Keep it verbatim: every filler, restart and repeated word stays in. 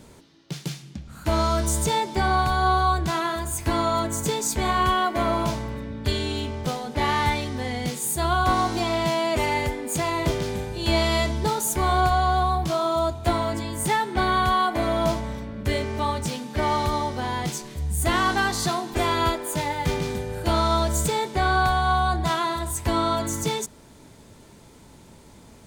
Chodźcie do nas, chodźcie śmiało i podajmy sobie ręce. Jedno słowo to dziś za mało, by podziękować za waszą pracę. Chodźcie do nas, chodźcie.